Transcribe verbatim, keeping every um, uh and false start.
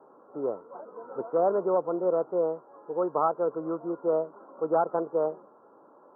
है। तो शहर में जो बंदे रहते हैं वो कोई बाहर के, कोई यूपी के, कोई झारखंड के,